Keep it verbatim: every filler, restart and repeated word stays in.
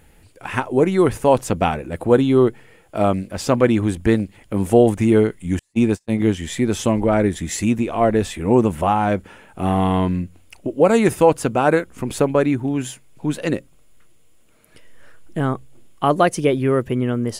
How, what are your thoughts about it? Like, what are your, um, as somebody who's been involved here, you see the singers, you see the songwriters, you see the artists, you know the vibe. Um, what are your thoughts about it from somebody who's who's in it? Now, I'd like to get your opinion on this